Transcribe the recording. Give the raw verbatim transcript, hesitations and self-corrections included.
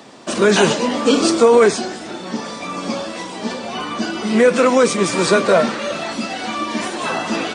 Значит, сто восемь. Метр восемьдесят высота.